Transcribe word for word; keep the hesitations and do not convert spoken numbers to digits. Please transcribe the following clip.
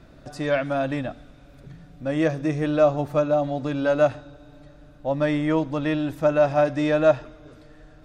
أعمالنا من يهده الله فلا مضل له ومن يضلل فلا هادي له